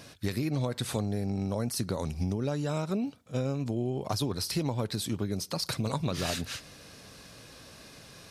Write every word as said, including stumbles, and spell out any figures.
Wir reden heute von den neunziger und Nuller Jahren, äh, wo, ach so, das Thema heute ist übrigens, das kann man auch mal sagen,